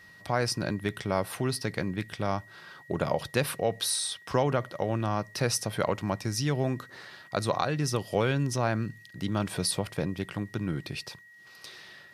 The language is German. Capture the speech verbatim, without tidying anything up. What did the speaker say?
Python-Entwickler, Full-Stack-Entwickler oder auch DevOps, Product Owner, Tester für Automatisierung. Also all diese Rollen sein, die man für Softwareentwicklung benötigt.